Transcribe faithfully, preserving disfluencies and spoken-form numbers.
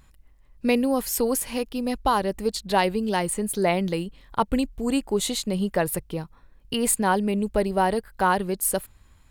ਮੈਨੂੰ ਅਫ਼ਸੋਸ ਹੈ ਕਿ ਮੈਂ ਭਾਰਤ ਵਿੱਚ ਡਰਾਈਵਿੰਗ ਲਾਇਸੈਂਸ ਲੈਣ ਲਈ ਆਪਣੀ ਪੂਰੀ ਕੋਸ਼ਿਸ਼ ਨਹੀਂ ਕਰ ਸਕਿਆ। ਇਸ ਨਾਲ ਮੈਨੂੰ ਪਰਿਵਾਰਕ ਕਾਰ ਵਿੱਚ ਸਫ਼ਰ